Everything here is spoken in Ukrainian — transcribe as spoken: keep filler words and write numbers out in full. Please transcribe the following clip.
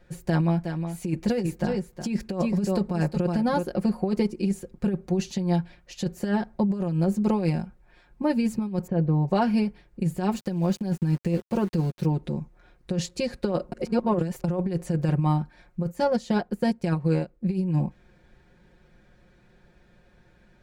Система Сі триста. Ті, хто Ті, виступає хто проти нас, проти... виходять із припущення, що це оборонна зброя. Ми візьмемо це до уваги і завжди можна знайти протиотруту. Тож ті, хто роблять це дарма, бо це лише затягує війну.